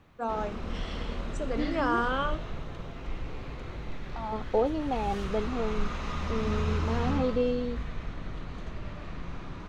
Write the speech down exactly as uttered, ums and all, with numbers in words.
Rồi, sao đỉnh vậy? Ờ, ủa nhưng mà bình thường ừm, Mai hay đi